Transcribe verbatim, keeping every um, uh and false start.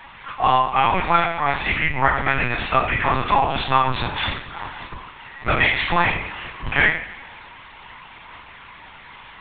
Uh, I always laugh when I see people recommending this stuff because it's all just nonsense. Let me explain, okay?